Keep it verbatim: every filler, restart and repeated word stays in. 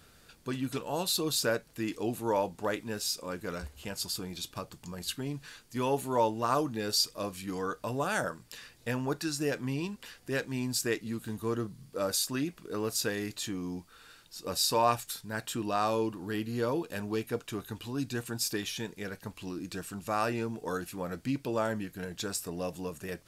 But you can also set the overall brightness. Oh, I've got to cancel something just popped up on my screen. The overall loudness of your alarm. And what does that mean? That means that you can go to uh, sleep, let's say to a soft, not too loud radio, and wake up to a completely different station at a completely different volume. Or if you want a beep alarm, you can adjust the level of that